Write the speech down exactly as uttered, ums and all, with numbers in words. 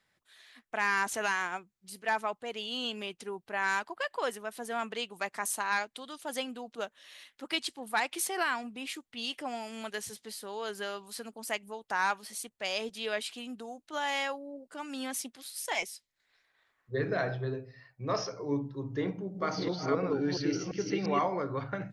Pra, sei lá, desbravar o perímetro, pra qualquer coisa, vai fazer um abrigo, vai caçar, tudo fazer em dupla. Porque, tipo, vai que, sei lá, um bicho pica uma uma dessas pessoas, ou você não consegue voltar, você se perde. Eu acho que em dupla é o caminho, assim, pro sucesso. Verdade, verdade. Nossa, o, o tempo passou voando. Eu esqueci que eu tenho aula agora.